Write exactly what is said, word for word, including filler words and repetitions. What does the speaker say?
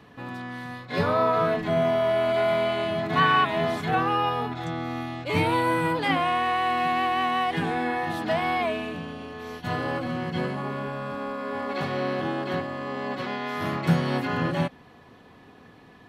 Your name lies wrote in letters made of gold.